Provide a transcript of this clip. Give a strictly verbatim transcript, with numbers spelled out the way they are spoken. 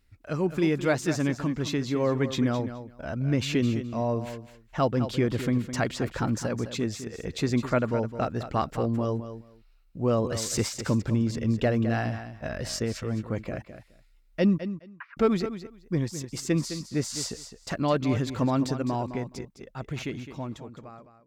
hopefully addresses and accomplishes your original uh, mission of helping cure different types of cancer, which is which is incredible that this platform will will assist companies in getting there uh, safer and quicker. And, and I suppose, you know, since this technology has come onto the market, I appreciate you can't talk about